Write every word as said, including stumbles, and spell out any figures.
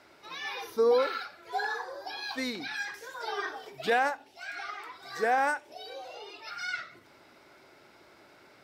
ثو ثي جاء جاء